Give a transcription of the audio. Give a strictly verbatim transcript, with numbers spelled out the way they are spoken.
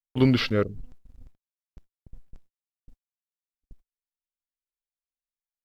olduğunu düşünüyorum.